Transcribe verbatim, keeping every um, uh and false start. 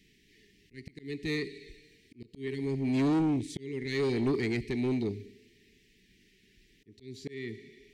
prácticamente no tuviéramos ni un solo rayo de luz en este mundo. Entonces,